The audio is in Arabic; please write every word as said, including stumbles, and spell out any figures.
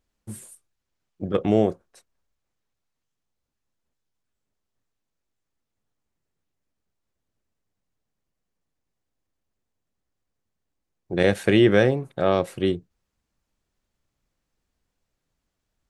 بموت. اللي هي فري باين، اه فري.